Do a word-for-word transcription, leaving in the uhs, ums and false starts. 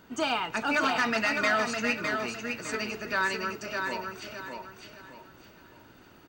Dance. I feel okay. like I'm in that Meryl Streep, Meryl Streep, sitting at the dining room table.